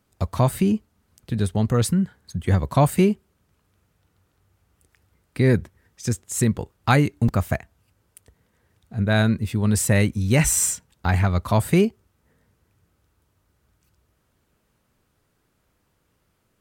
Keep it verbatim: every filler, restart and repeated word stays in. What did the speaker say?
a coffee to just one person. So do you have a coffee? Good. It's just simple. Hay un café. And then if you want to say, yes, I have a coffee.